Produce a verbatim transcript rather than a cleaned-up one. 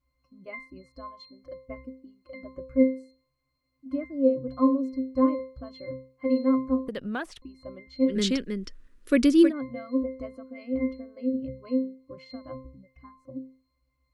can guess the astonishment of Bécafigue and of the prince. Galier would almost have died of pleasure had he not thought that it must be some enchantment. enchantment. For did he for not know that Desirée and her lady-in-waiting were shut up in the castle?